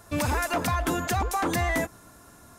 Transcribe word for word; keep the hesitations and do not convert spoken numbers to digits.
हर बारू चपले